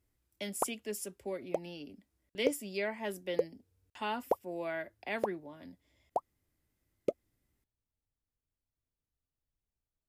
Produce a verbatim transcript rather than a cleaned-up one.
and seek the support you need. This year has been tough for everyone.